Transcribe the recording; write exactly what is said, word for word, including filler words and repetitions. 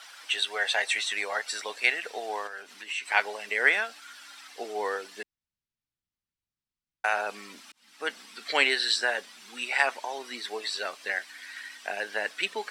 which is where Side Street Studio Arts is located, or the Chicagoland area, or the... Um, but the point is, is that we have all of these voices out there uh, that people